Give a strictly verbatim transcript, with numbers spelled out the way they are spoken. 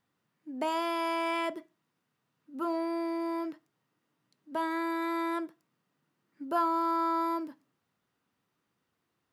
Bab, boom, bump, bomb.